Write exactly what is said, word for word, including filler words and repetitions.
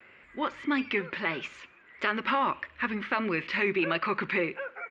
What's my good place? Down the park, having fun with Toby, my cockapoo.